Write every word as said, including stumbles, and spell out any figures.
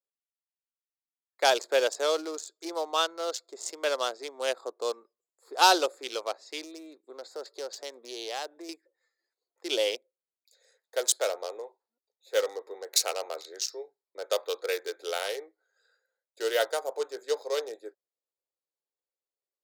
Καλησπέρα σε όλους, είμαι ο Μάνος και σήμερα μαζί μου έχω τον άλλο φίλο Βασίλη, γνωστός και ως N B A Addict. Τι λέει? Καλησπέρα Μάνο, χαίρομαι που είμαι ξανά μαζί σου μετά από το trade deadline και οριακά θα πω και δύο χρόνια γιατί